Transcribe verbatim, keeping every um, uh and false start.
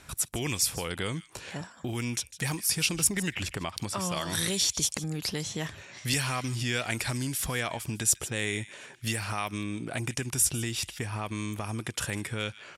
Bonusfolge. Ja. Und wir haben uns hier schon ein bisschen gemütlich gemacht, muss ich oh, sagen. Richtig gemütlich, ja. Wir haben hier ein Kaminfeuer auf dem Display, wir haben ein gedimmtes Licht, wir haben warme Getränke